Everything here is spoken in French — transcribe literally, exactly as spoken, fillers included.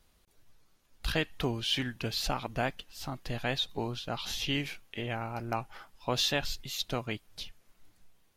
Très tôt, Jules de Sardac s'intéresse aux archives et à la recherche historique.